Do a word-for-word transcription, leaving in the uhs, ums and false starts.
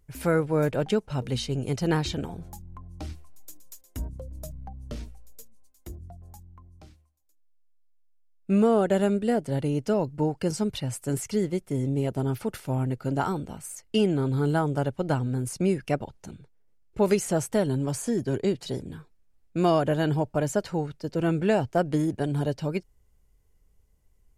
for Word Audio Publishing International. Mördaren bläddrade i dagboken som prästen skrivit i medan han fortfarande kunde andas, innan han landade på dammens mjuka botten. På vissa ställen var sidor utrivna. Mördaren hoppades att hotet och den blöta bibeln hade tagit